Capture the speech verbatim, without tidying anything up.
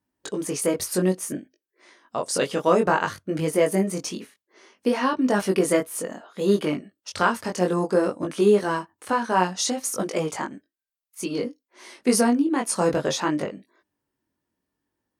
um sich selbst zu nützen. Auf solche Räuber achten wir sehr sensitiv. Wir haben dafür Gesetze, Regeln, Strafkataloge und Lehrer, Pfarrer, Chefs und Eltern. Ziel? Wir sollen niemals räuberisch handeln.